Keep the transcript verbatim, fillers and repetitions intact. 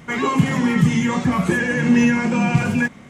I come here with your cafe, me and God.